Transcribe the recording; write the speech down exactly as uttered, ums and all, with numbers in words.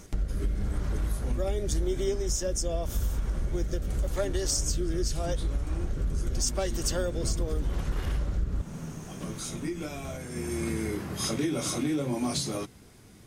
Grimes immediately sets off with the apprentice to his hut, despite the terrible storm.